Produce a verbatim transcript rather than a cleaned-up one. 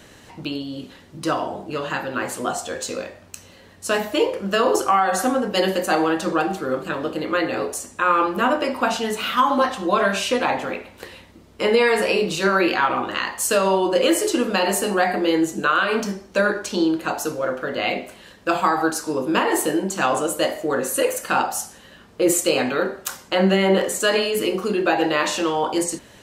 be dull. You'll have a nice luster to it. So I think those are some of the benefits I wanted to run through. I'm kind of looking at my notes. Um, now the big question is, how much water should I drink? And there is a jury out on that. So the Institute of Medicine recommends nine to thirteen cups of water per day. The Harvard School of Medicine tells us that four to six cups is standard. And then studies included by the National Institute